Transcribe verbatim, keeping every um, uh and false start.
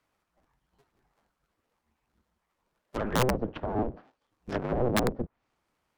When I was a child, I really wanted